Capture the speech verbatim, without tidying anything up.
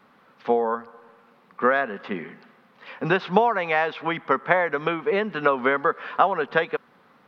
for gratitude. And this morning, as we prepare to move into November, I want to take a